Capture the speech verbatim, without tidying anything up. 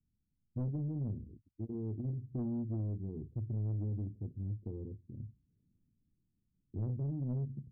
Bazen e, ilk şeyi göre, tapınağın göre bir tapınak olarak yani. Ya ben nasıl